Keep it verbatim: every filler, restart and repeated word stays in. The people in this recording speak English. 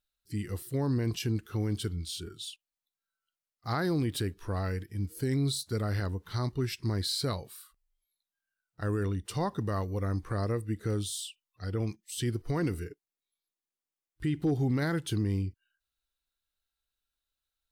the aforementioned coincidences. I only take pride in things that I have accomplished myself. I rarely talk about what I'm proud of because I don't see the point of it. People who matter to me